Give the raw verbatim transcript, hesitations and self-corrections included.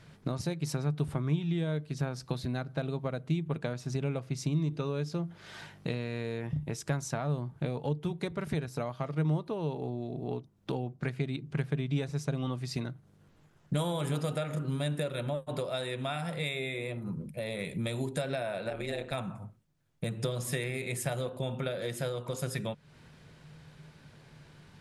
no sé, quizás a tu familia, quizás cocinarte algo para ti, porque a veces ir a la oficina y todo eso eh, es cansado. Eh, ¿O tú qué prefieres, trabajar remoto o, o, o preferi- preferirías estar en una oficina? No, yo totalmente remoto. Además, eh, eh, me gusta la, la vida de campo. Entonces, esas dos, compla- esas dos cosas se